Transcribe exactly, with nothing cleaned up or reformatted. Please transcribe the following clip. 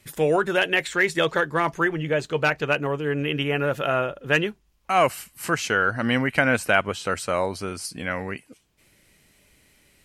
forward to that next race, the Elkhart Grand Prix, when you guys go back to that Northern Indiana uh, venue? Oh, f- for sure. I mean, we kind of established ourselves as, you know, we